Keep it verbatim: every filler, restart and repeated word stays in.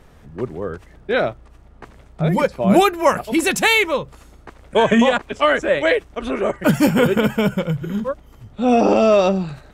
Would work. Yeah. I think Wood it's fine. Woodwork! He's a table! Oh, oh yeah, sorry, wait, I'm so sorry. uh,